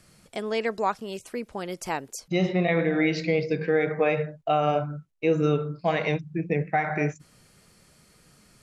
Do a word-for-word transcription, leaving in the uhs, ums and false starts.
and later blocking a three-point attempt. Just being able to read screens the correct way. Uh, it was a point of emphasis in practice.